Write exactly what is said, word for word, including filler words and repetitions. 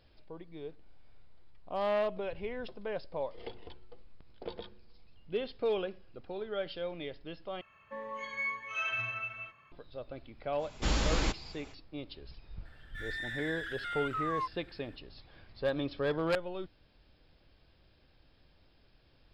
It's pretty good. Uh, but here's the best part. This pulley, the pulley ratio on this, this thing, I think you call it, is thirty-six inches. This one here, this pulley here is six inches. So that means for every revolution